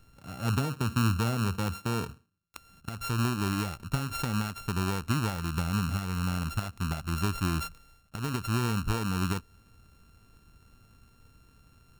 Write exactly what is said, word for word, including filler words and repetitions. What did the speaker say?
I don't think he's done with that story. Absolutely, yeah. Thanks so much for the work you've already done in having him on and talking about these issues. I think it's really important that we get